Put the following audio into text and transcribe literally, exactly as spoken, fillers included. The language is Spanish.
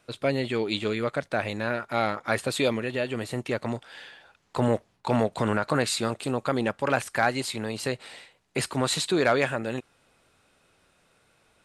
España y yo, y yo iba a Cartagena, a, a esta ciudad amurallada, yo me sentía como, como, como con una conexión que uno camina por las calles y uno dice, es como si estuviera viajando en el